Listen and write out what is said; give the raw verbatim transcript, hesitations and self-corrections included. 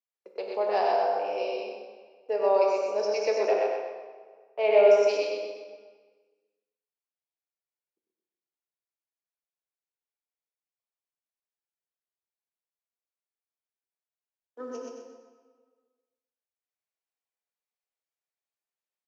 temporada de The Voice, no estoy segura, pero sí. Ujú.